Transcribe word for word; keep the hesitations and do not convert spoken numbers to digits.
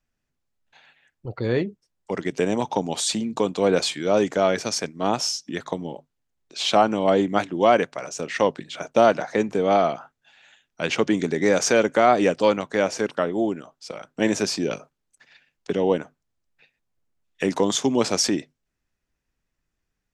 Ok. porque tenemos como cinco en toda la ciudad y cada vez hacen más y es como, ya no hay más lugares para hacer shopping, ya está, la gente va al shopping que le queda cerca y a todos nos queda cerca alguno, o sea, no hay necesidad. Pero bueno, el consumo es así.